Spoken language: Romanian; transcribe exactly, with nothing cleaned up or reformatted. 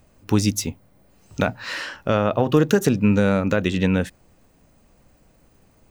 poziții. Da. Autoritățile din, da, deci din